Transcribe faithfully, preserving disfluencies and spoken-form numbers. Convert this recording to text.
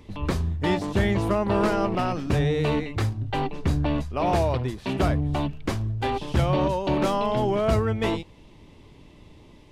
These chains from around my leg, Lord, these stripes, they sure don't worry me.